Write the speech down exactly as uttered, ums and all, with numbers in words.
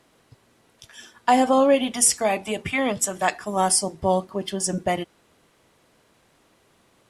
I have already described the appearance of that colossal bulk which was embedded.